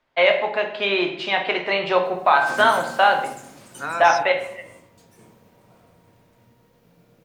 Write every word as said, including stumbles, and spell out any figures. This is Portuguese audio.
época que tinha aquele trem de ocupação, sabe? Ah, da sim. P...